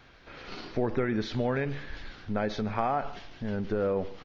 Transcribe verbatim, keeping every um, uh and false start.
four thirty this morning, nice and hot, and uh,